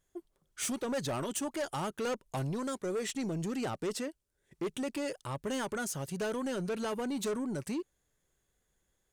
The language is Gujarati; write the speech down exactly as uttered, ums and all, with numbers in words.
શું તમે જાણો છો કે આ ક્લબ અન્યોના પ્રવેશની મંજૂરી આપે છે? એટલે કે આપણે આપણા સાથીદારોને અંદર લાવવાની જરૂર નથી?